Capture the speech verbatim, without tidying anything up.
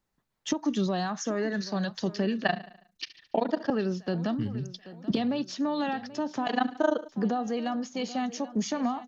Çok ucuza ya, söylerim sonra totali de. Orada kalırız dedim. Hı hı. Yeme içme olarak da Tayland'da gıda zehirlenmesi yaşayan çokmuş ama